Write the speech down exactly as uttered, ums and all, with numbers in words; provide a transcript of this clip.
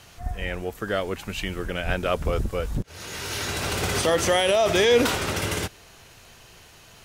and we'll figure out which machines we're gonna end up with. But starts right up, dude.